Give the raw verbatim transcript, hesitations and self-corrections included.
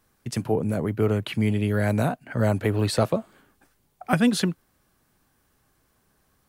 it's important that we build a community around that, around people who suffer? I think sim-